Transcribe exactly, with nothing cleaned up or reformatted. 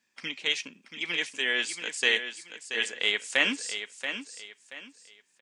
communication, even if there's, let's say, there's a fence, a fence, a fence,